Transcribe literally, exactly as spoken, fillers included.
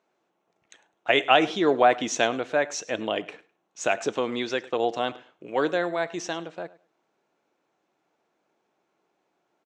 I, I hear wacky sound effects and like saxophone music the whole time. Were there wacky sound effects?